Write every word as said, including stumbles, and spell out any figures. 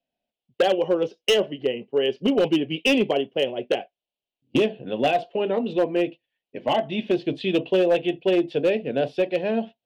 that will hurt us every game, Perez. We won't be to beat anybody playing like that. Yeah, and the last point I'm just going to make, if our defense continue to play like it played today in that second half,